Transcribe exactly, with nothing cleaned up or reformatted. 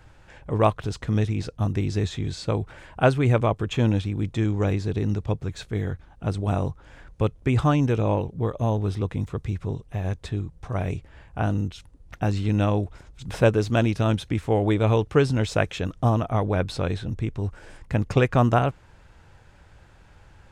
Oireachtas committees on these issues. So as we have opportunity, we do raise it in the public sphere as well. But behind it all, we're always looking for people uh, to pray. And as you know, I've said this many times before, we have a whole prisoner section on our website, and people can click on that.